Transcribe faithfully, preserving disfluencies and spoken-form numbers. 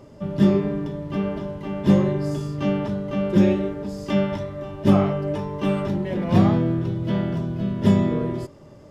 um, dois, três, quatro. Menor, dois,